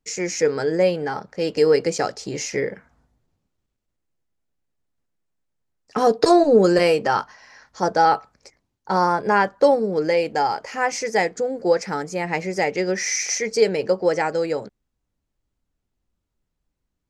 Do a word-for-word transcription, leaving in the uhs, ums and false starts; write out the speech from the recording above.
是什么类呢？可以给我一个小提示。哦，动物类的。好的。啊、那动物类的，它是在中国常见，还是在这个世界每个国家都有？